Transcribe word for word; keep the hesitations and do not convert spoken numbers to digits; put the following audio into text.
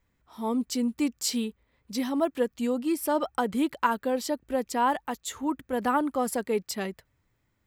हम चिन्तित छी जे हमर प्रतियोगीसभ अधिक आकर्षक प्रचार आ छूट प्रदान कऽ सकैत छथि।